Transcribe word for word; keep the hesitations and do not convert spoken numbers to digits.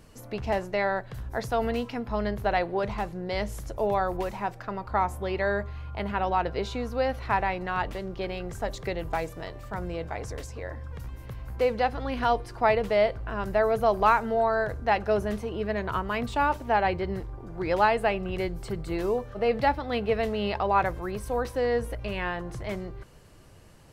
because there are so many components that I would have missed or would have come across later and had a lot of issues with had I not been getting such good advisement from the advisors here. They've definitely helped quite a bit. Um, there was a lot more that goes into even an online shop that I didn't realize I needed to do. They've definitely given me a lot of resources and, and